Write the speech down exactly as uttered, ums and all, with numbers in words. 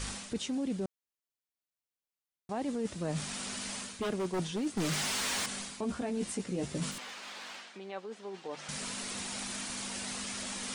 Почему ребенок разговаривает в первый год жизни? Он хранит секреты. Меня вызвал босс.